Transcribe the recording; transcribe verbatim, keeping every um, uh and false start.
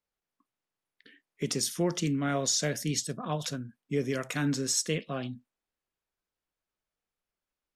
It is fourteen miles southeast of Alton, near the Arkansas state line.